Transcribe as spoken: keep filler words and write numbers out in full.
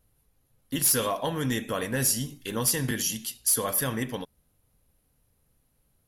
Il sera emmené par les nazis et l'ancienne Belgique sera fermée pendant